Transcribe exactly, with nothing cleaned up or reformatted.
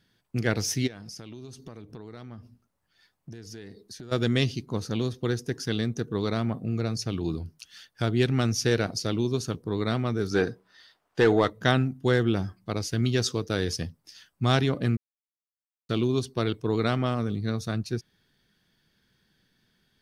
García, saludos para el programa desde Ciudad de México. Saludos por este excelente programa. Un gran saludo. Javier Mancera, saludos al programa desde Tehuacán, Puebla, para Semillas J S. Mario, en... saludos para el programa del ingeniero Sánchez.